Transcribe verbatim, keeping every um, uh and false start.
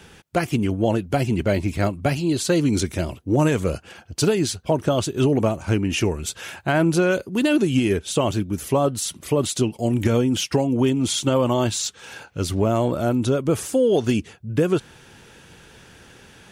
back in your wallet, back in your bank account, back in your savings account, whatever. Today's podcast is all about home insurance. And uh, we know the year started with floods, floods still ongoing, strong winds, snow and ice as well. And uh, before the devastating